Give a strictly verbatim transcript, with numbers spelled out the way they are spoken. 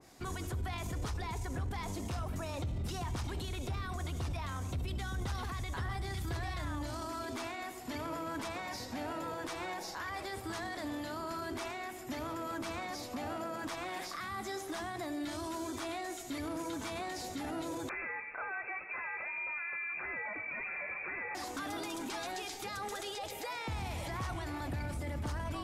Moving too fast, super flash, blow past your girlfriend. Yeah, we get it down when they get down. If you don't know how to do I just learned a new dance, new dance, new dance. I just learned a new dance, new dance, new dance. I just learned a new dance, new dance, new dance. All the little girls get down with the X A. Fly with my girls to the party.